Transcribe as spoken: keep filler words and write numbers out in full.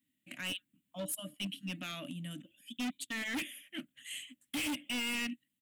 I'm also thinking about, you know, the future and